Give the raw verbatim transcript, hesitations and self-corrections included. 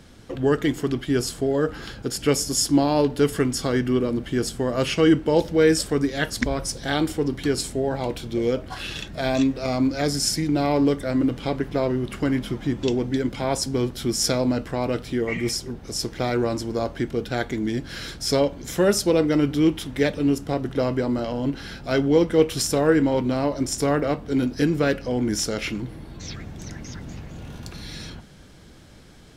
working for the P S four. It's just a small difference how you do it on the P S four. I'll show you both ways for the Xbox and for the P S four how to do it. And um, as you see now, look, I'm in a public lobby with twenty-two people. It would be impossible to sell my product here or this supply runs without people attacking me. So first, what I'm going to do to get in this public lobby on my own, I will go to story mode now and start up in an invite only session.